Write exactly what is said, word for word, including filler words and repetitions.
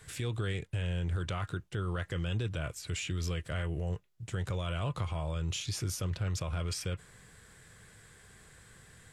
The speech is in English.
feel great. And her doctor recommended that. So she was like, I won't drink a lot of alcohol. And she says, sometimes I'll have a sip.